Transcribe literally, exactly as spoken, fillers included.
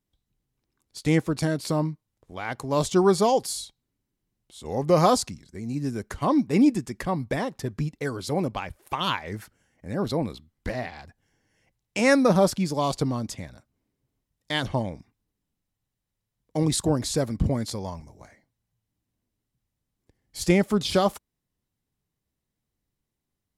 Stanford's had some lackluster results. So have the Huskies. They needed to come. They needed to come back to beat Arizona by five, and Arizona's bad. And the Huskies lost to Montana at home, only scoring seven points along the way. Stanford shuffle.